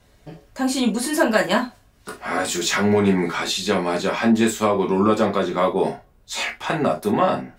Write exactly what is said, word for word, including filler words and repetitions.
당신이 무슨 상관이야? 아주 장모님 가시자마자 한재수하고 롤러장까지 가고 살판 났더만.